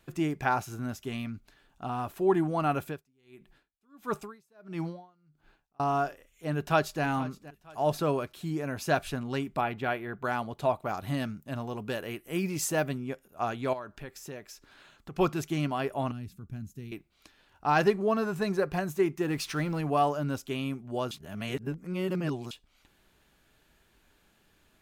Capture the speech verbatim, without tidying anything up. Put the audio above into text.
fifty-eight passes in this game, uh, forty-one out of fifty-eight, threw for three seventy-one uh, and a touchdown. touchdown. Also a key interception late by Jair Brown. We'll talk about him in a little bit. An eighty-seven uh, yard pick six to put this game on ice for Penn State. I think one of the things that Penn State did extremely well in this game was they made the middle.